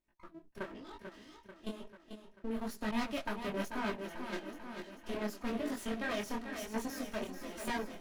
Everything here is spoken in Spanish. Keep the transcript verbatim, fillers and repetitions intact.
Me gustaría que, aunque no está, que nos cuentes acerca de eso, porque es súper interesante.